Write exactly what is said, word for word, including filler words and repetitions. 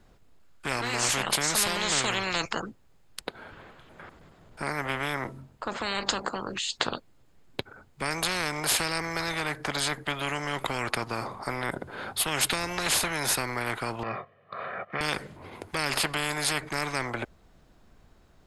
Ya Neyse mahvedeceğini sana da sanmıyorum. sorayım dedim. Yani bebeğim, Kafama takılmıştı. bence endişelenmeni gerektirecek bir durum yok ortada. Hani sonuçta anlayışlı bir insan Melek abla. Ve belki beğenecek, nereden biliyorsun?